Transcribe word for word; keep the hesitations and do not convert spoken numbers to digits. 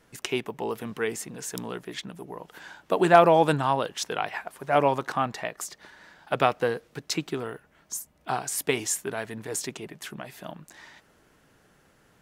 is capable of embracing a similar vision of the world, but without all the knowledge that I have, without all the context about the particular uh, space that I've investigated through my film.